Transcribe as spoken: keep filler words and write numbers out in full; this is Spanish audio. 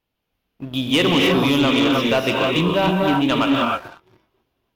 Guillermo estudió en la Universidad de Gotinga y en Dinamarca.